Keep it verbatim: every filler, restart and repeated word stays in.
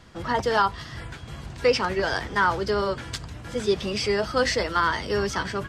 很快就要非常热了，那我就自己平时喝水嘛，又想说